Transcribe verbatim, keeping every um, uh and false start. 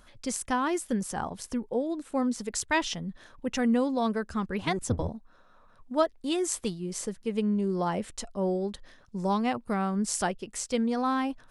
disguise themselves through old forms of expression which are no longer comprehensible, what is the use of giving new life to old, long outgrown psychic stimuli